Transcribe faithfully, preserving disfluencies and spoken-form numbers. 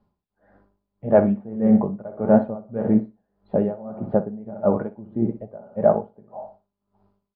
Erabiltzaileen kontrako erasoak, berriz, zailagoak izaten dira aurreikusi eta eragozteko.